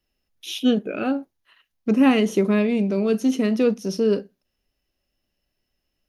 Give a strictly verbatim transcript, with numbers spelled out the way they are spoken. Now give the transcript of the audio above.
是的，不太喜欢运动。我之前就只是